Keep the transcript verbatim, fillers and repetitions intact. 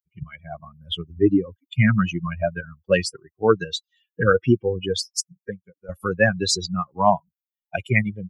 you might have on this, or the video cameras you might have there in place that record this, there are people who just think that for them this is not wrong. I can't even